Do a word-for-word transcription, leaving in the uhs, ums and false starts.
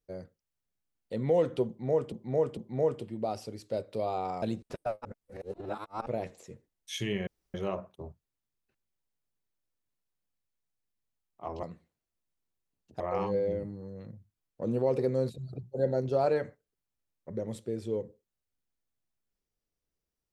eh, è molto, molto, molto, molto più basso rispetto a- all'Italia, eh, a prezzi. Sì, esatto. Avrà- avranno. Ehm, ogni volta che noi siamo andati fuori a mangiare abbiamo speso